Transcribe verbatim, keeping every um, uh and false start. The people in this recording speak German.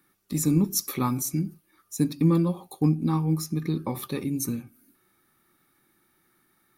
Diese Nutzpflanzen sind immer noch Grundnahrungsmittel auf der Insel.